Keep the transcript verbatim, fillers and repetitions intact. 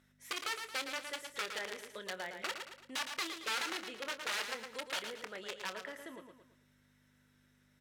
Cetus in versus totalis ఉన్నవారిలో నొప్పి ఎడమ దిగువ క్వాడ్రంట్కు పరిమితమయ్యే అవకాశం ఉంది.